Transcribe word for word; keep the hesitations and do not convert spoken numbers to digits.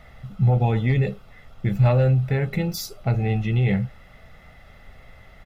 Mobile Unit with Alan Perkins as an engineer.